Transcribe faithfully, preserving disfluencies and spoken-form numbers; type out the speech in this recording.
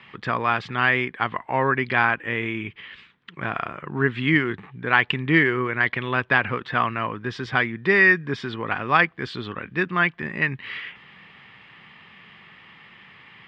Until last night, I've already got a uh, review that I can do, and I can let that hotel know, this is how you did, this is what I liked, this is what I didn't like, and